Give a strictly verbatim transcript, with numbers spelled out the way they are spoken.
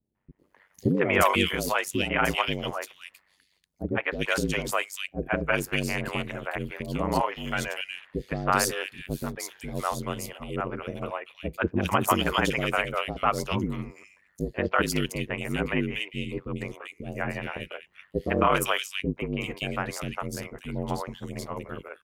To me, it always feels like, yeah, I wanted to, like, I guess adjust things, like, as best as we can to work in a vacuum. So I'm always trying to decide if something smells funny, you know, not literally, but, like, it's my function. I think about it, I stop and go, hmm. It starts getting me thinking that maybe looping like, yeah, and I, but it's always like thinking and deciding on something or just mulling something over, but